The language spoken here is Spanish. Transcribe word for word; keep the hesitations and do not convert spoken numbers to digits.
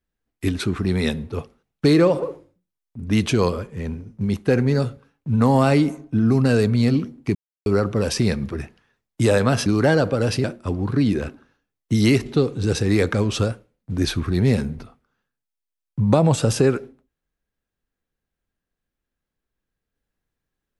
el sufrimiento. Pero, dicho en mis términos, no hay luna de miel que pueda durar para siempre. Y además, si durara para siempre, aburrida. Y esto ya sería causa de sufrimiento. Vamos a hacer